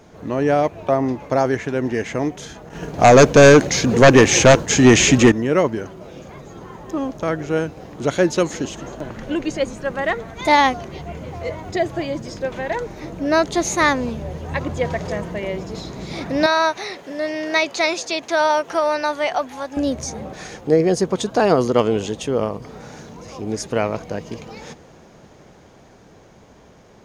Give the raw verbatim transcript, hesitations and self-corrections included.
No ja tam prawie siedemdziesiąt, ale te dwadzieścia trzydzieści dziennie robię. No także zachęcam wszystkich. Lubisz jeździć rowerem? Tak. Często jeździsz rowerem? No czasami. A gdzie tak często jeździsz? No, no najczęściej to koło Nowej Obwodnicy. Najwięcej poczytają o zdrowym życiu, o innych sprawach takich.